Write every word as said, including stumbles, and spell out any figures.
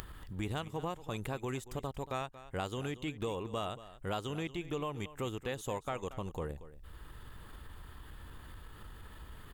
বিধানসভাত সংখ্যাগৰিষ্ঠতা থকা ৰাজনৈতিক দল বা ৰাজনৈতিক দলৰ মিত্ৰজোঁটে চৰকাৰ গঠন কৰে।